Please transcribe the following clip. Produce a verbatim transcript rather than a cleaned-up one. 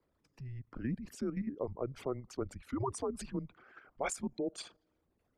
die Predigtserie am Anfang zwanzig fünfundzwanzig und was wird dort